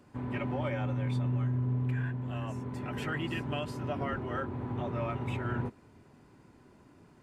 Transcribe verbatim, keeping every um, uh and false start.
Get a boy out of there somewhere. God bless. Um, I'm sure he did most of the hard work, although I'm sure